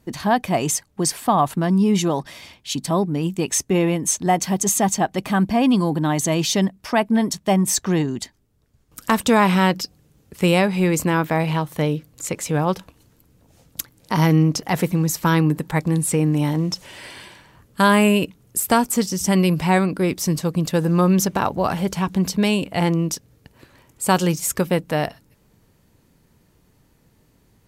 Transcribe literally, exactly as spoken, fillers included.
But her case was far from unusual. She told me the experience led her to set up the campaigning organisation Pregnant Then Screwed. After I had Theo, who is now a very healthy six-year-old, and everything was fine with the pregnancy in the end, I started attending parent groups and talking to other mums about what had happened to me, and sadly discovered that